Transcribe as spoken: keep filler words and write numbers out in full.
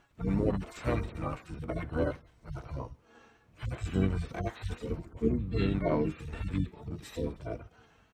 and the more defense posture that I got at home. Texas has access to over forty billion dollars in heavy equipment sales data,